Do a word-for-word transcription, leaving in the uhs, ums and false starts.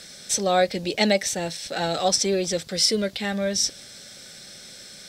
D S L R, it could be M X F, uh, all series of prosumer cameras.